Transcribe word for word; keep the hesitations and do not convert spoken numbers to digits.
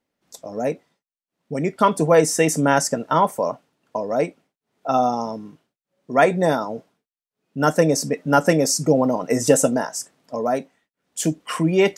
All right. When you come to where it says mask and alpha, all right, um, right now, nothing is nothing is going on. It's just a mask. All right. To create